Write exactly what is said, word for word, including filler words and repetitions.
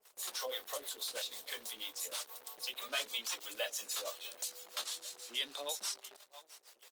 Troy Pro Tool session couldn't be easier. So you can make music with Let's Interruption. The Impulse